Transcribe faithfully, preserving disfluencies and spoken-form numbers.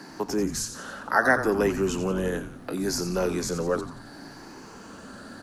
I got the Lakers winning against the Nuggets in the West.